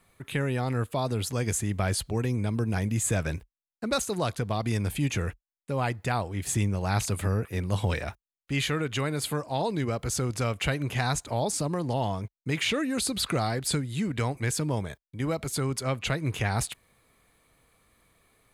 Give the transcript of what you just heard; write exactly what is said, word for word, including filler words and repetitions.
carry on her father's legacy by sporting number ninety-seven. And best of luck to Bobby in the future, though I doubt we've seen the last of her in La Jolla. Be sure to join us for all new episodes of TritonCast all summer long. Make sure you're subscribed so you don't miss a moment. New episodes of TritonCast